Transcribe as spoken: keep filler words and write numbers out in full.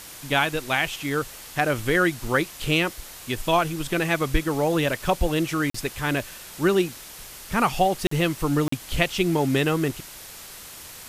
guy that last year had a very great camp. You thought he was going to have a bigger role. He had a couple injuries that kind of really kind of halted him from really catching momentum and